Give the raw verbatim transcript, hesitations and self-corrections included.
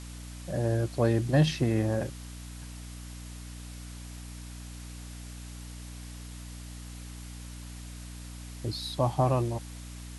آه طيب ماشي. الصحراء